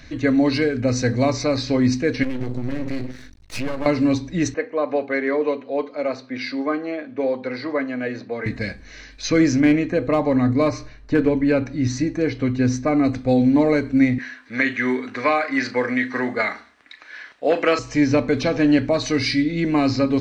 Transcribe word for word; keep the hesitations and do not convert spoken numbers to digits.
Може да се гласа со истечени документи чија важност истекла во периодот од распишување до одржување на изборите. Со измените право на глас ќе добијат и сите што ќе станат полнолетни меѓу два изборни круга. Образци за печатење пасоши има за